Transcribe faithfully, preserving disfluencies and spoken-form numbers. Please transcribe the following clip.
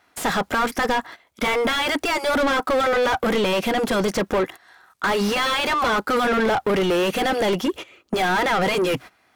സഹപ്രവർത്തക രണ്ടായിരത്തി അഞ്ഞൂറ് വാക്കുകളുള്ള ഒരു ലേഖനം ചോദിച്ചപ്പോൾ അയ്യായിരം വാക്കുകളുള്ള ഒരു ലേഖനം നൽകി ഞാൻ അവരെ ഞെട്ടി.